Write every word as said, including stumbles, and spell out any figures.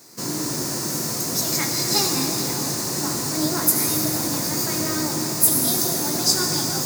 โอเคค่ะถ้าอย่างนั้นเดี๋ยววันนี้หมอจะให้คุณโอ๊ตเนี่ยค่อยๆเล่าสิ่งที่คุณโอ๊ตไม่ชอบในตัว